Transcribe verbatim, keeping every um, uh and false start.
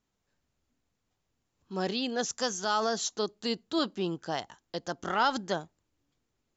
марина сказала что ты тупенькая это правда